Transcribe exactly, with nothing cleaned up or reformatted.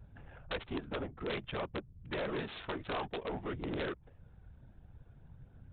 I see he's done a great job, but there is, for example, over here,